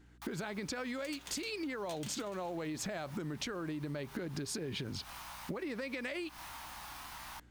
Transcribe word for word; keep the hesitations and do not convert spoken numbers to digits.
Because I can tell you eighteen-year-olds don't always have the maturity to make good decisions. What do you think an eight